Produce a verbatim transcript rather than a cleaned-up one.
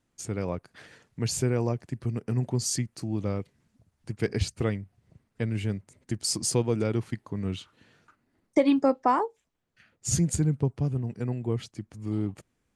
Cerelac. Mas Cerelac, tipo, eu não, eu não consigo tolerar. Tipo, é, é estranho. É nojento. Tipo, só, só de olhar eu fico com nojo. Ser empapado? Sim, de ser empapado, eu não, eu não gosto, tipo, de, de